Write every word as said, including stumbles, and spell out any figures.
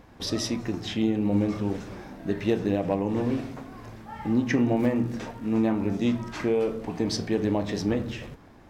Se zic că și în momentul de pierdere a balonului, în niciun moment nu ne-am gândit că putem să pierdem acest meci.